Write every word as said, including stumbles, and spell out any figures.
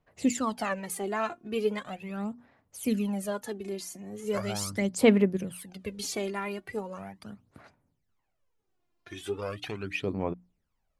Şu şu otel mesela birini arıyor. C V'nizi atabilirsiniz ya da Aha. işte çeviri bürosu gibi bir şeyler yapıyorlardı. Bizde daha hiç öyle bir şey olmadı.